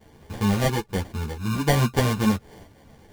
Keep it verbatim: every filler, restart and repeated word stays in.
진행해야 될 것 같습니다. 민주당 입장에서는